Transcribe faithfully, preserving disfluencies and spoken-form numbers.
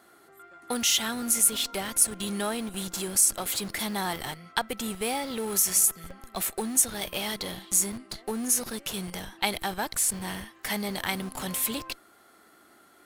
Und schauen Sie sich dazu die neuen Videos auf dem Kanal an. Aber die wehrlosesten auf unserer Erde sind unsere Kinder. Ein Erwachsener kann in einem Konflikt